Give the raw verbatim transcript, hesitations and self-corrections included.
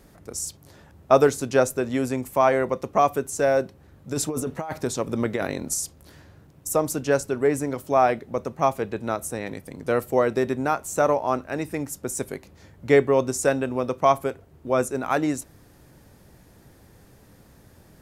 practice. Others suggested using fire, but the Prophet said this was a practice of the Maghayans. Some suggested raising a flag, but the Prophet did not say anything. Therefore, they did not settle on anything specific. Gabriel descended when the Prophet was in Ali's